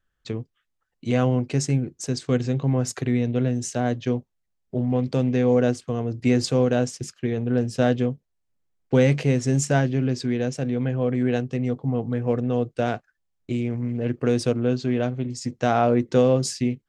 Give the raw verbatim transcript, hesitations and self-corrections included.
¿sí? Y aunque se, se esfuercen como escribiendo el ensayo un montón de horas, pongamos diez horas escribiendo el ensayo, puede que ese ensayo les hubiera salido mejor y hubieran tenido como mejor nota y mm, el profesor los hubiera felicitado y todo, sí,